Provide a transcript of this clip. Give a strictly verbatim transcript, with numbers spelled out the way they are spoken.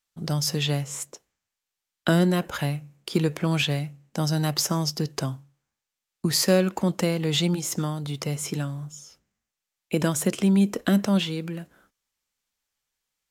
dans ce geste, un après qui le plongeait dans une absence de temps, où seul comptait le gémissement du tes silence. Et dans cette limite intangible,